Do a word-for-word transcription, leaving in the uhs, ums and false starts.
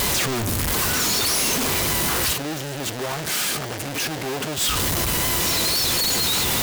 through losing his wife and a few two daughters.